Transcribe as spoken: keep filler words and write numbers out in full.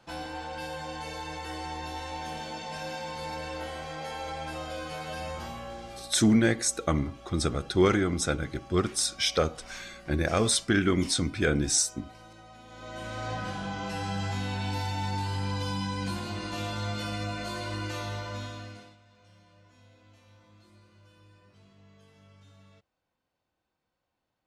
Zunächst am Konservatorium seiner Geburtsstadt eine Ausbildung zum Pianisten.